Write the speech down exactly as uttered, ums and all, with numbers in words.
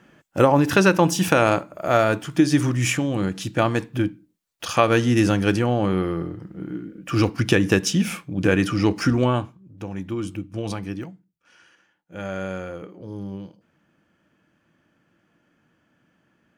Alors, on est très attentif à, à toutes les évolutions euh, qui permettent de travailler des ingrédients euh, euh, toujours plus qualitatifs ou d'aller toujours plus loin dans les doses de bons ingrédients. Euh, on...